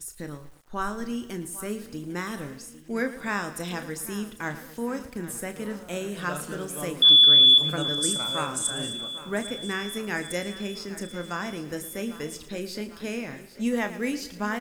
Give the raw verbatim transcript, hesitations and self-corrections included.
Hospital. Quality and safety matters. We're proud to have received our fourth consecutive A Hospital Safety Grade from the Leapfrog Group, recognizing our dedication to providing the safest patient care. You have reached by